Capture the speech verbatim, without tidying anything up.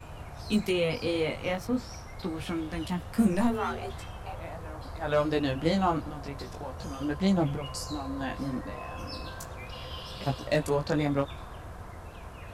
inte är, är, är så stor som den kan, kunde ha varit. Eller, eller om det nu blir någon, något riktigt åtal, om det blir något brotts, någon, ett, ett åtal i en brott.